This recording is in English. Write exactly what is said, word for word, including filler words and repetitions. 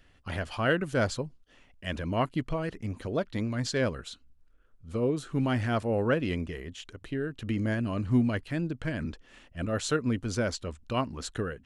I have hired a vessel, and am occupied in collecting my sailors. Those whom I have already engaged appear to be men on whom I can depend, and are certainly possessed of dauntless courage.